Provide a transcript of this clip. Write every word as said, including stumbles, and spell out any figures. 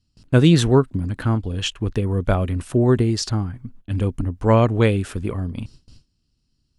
Now these workmen accomplished what they were about in four days' time, and opened a broad way for the army.